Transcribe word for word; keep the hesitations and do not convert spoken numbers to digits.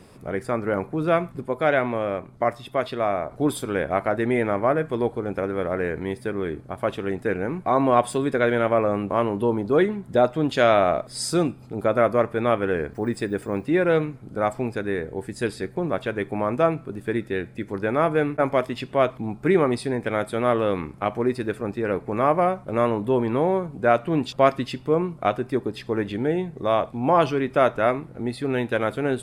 Alexandru Ioan Cuza, după care am participat și la cursurile Academiei Navale, pe locuri într-adevăr ale Ministerului Afacerilor Interne. Am absolvit Academia Navală în anul două mii doi, de atunci sunt încadrat doar pe navele Poliției de Frontieră, de la funcția de ofițer secund, la cea de comandant, pe diferite tipuri de nave. Am participat în prima misiune internațională a Poliției de Frontieră cu nava în anul două mii nouă, de atunci participăm, atât eu cât și colegii mei, la majoritatea misiunilor internaționale